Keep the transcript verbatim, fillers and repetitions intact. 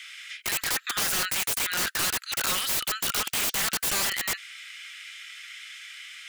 In Krankenhäusern sieht es demnach gerade gut aus und auch die Sterberzahlen in